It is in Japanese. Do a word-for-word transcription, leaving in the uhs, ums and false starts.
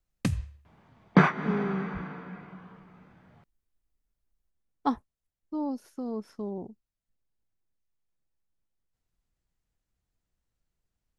うん。あ、そうそうそう。